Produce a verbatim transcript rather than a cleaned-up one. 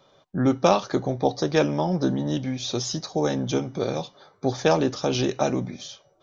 Le parc comporte également des minibus Citroën Jumper pour faire les trajets Allobus.